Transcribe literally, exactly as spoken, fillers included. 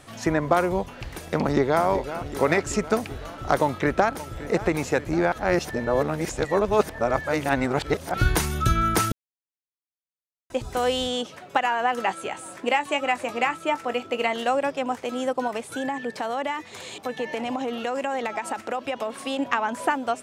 Sin embargo, hemos llegado con éxito a concretar esta iniciativa. Estoy para dar gracias. Gracias, gracias, gracias por este gran logro que hemos tenido como vecinas luchadoras, porque tenemos el logro de la casa propia por fin avanzando.